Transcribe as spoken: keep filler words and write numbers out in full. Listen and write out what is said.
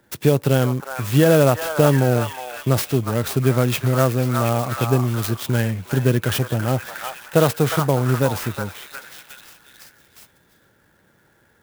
z Piotrem wiele lat temu na studiach. Studiowaliśmy razem na Akademii Muzycznej Fryderyka Chopina. Teraz to już chyba uniwersytet.